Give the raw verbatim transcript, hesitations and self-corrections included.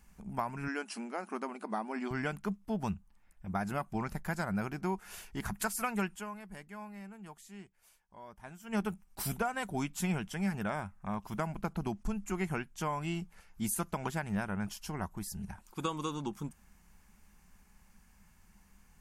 마무리 훈련 중간 그러다 보니까 마무리 훈련 끝부분 마지막 부분을 택하지 않았나. 그래도 이 갑작스러운 결정의 배경에는 역시 어, 단순히 어떤 구단의 고위층의 결정이 아니라 어, 구단보다 더 높은 쪽의 결정이 있었던 것이 아니냐라는 추측을 낳고 있습니다. 구단보다 더 높은